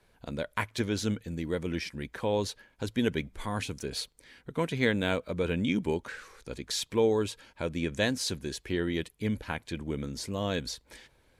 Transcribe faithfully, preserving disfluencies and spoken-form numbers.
and their activism in the revolutionary cause has been a big part of this. We're going to hear now about a new book that explores how the events of this period impacted women's lives.